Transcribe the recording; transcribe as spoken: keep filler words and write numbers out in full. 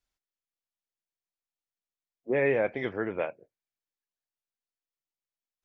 Yeah, yeah, I think I've heard of that.